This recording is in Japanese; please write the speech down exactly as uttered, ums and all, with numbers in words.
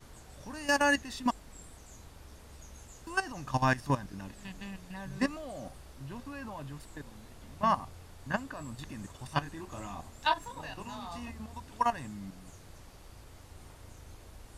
これやられてしまう。ジョス・ウェイドンかわいそうやんってなる。うん、なる。でもジョス・ウェイドンはジョス・ウェイドンでまあなんかの事件で干されてるから、あ、そうやな。そのうち戻ってこられへん。